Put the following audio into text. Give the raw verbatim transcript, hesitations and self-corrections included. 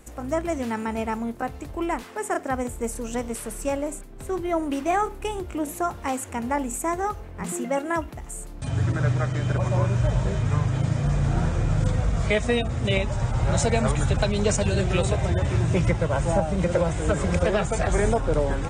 responderle de una manera muy particular, pues a través de sus redes sociales subió un video que incluso ha escandalizado a cibernautas. Jefe, eh, ¿no sabíamos que usted también ya salió del closet? ¿En qué te vas? ¿En qué te vas? ¿En qué te vas? Pero